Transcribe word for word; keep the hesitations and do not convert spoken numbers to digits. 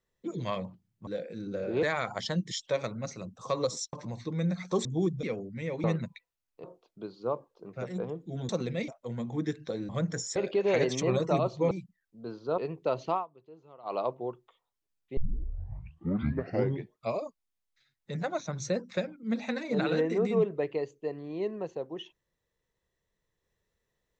ما ال- ال- غير بتاع عشان تشتغل مثلا تخلص المطلوب منك هتوصل مجهود بقى و100 وي منك. بالظبط، انت فانت فاهم. وموصل ل مية ومجهود الت- هو انت الس- غير كده حاجات ان الشغلانات انت اللي بتطلع اصلا، دي. بالظبط، انت صعب تظهر على اب وورك في كل حاجه. اه انما خمسات فاهم من الحنين على قد الهنود ايدينا. والباكستانيين ما سابوش